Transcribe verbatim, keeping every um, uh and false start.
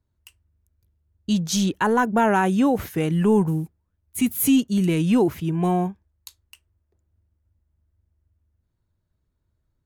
Ìjì alágbára yóò fẹ́ lóru títí ilẹ̀ yóò fi mọ́.